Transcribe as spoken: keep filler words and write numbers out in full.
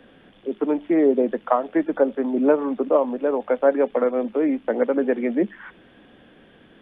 ఇప్పటి నుంచి ఏదైతే కాంక్రీట్ కలిపే మిల్లర్ ఉంటుందో ఆ మిల్లర్ ఒక్కసారిగా పడడంతో ఈ సంఘటన జరిగింది.